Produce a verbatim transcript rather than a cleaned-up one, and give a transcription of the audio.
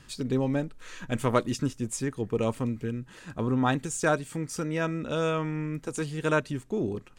in dem Moment. Einfach, weil ich nicht die Zielgruppe davon bin. Aber du meintest ja, die funktionieren ähm, tatsächlich relativ gut.